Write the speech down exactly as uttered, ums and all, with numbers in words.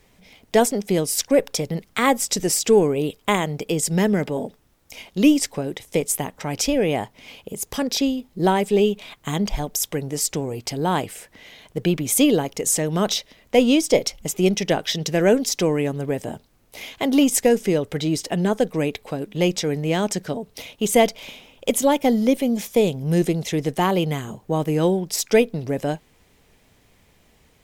doesn't feel scripted and adds to the story and is memorable. Lee's quote fits that criteria. It's punchy, lively, and helps bring the story to life. The B B C liked it so much, they used it as the introduction to their own story on the river. And Lee Schofield produced another great quote later in the article. He said, "It's like a living thing moving through the valley now, while the old Straighten River